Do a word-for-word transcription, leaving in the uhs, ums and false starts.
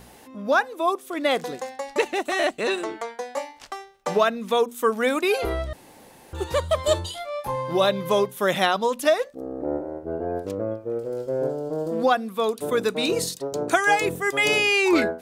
One vote for Nedley. One vote for Rudy. One vote for Hamilton. One vote for the Beast. Hooray for me!